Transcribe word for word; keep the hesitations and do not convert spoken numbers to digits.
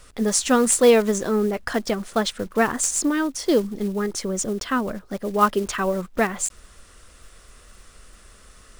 And the strong slayer of his own that cut down flesh for grass smiled too, and went to his own tower, like a walking tower of brass.